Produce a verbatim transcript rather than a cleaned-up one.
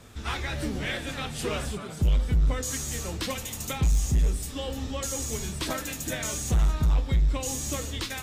I got two hands and I trust. Wasn't perfect in a running bout. Be a slow learner when it's turning down time. I went cold turkey now.